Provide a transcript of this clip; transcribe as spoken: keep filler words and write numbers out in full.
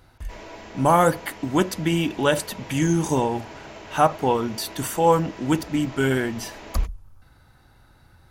Mark Whitby left Bureau Happold to form Whitby Bird.